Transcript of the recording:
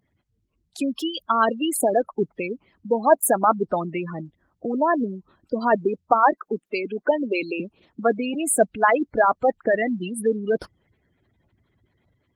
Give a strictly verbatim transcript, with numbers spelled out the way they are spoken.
ਕਿਉਂਕਿ ਆਰਵੀ ਸੜਕ ਉੱਤੇ ਬਹੁਤ ਸਮਾਂ ਬਿਤਾਉਂਦੇ ਹਨ, ਉਨ੍ਹਾਂ ਨੂੰ ਤੁਹਾਡੇ ਪਾਰਕ ਉੱਤੇ ਰੁਕਣ ਵੇਲੇ ਵਧੇਰੇ ਸਪਲਾਈ ਪ੍ਰਾਪਤ ਕਰਨ ਦੀ ਜ਼ਰੂਰਤ